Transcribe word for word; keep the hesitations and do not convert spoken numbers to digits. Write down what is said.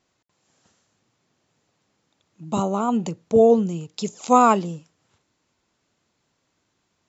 баланды полные кефали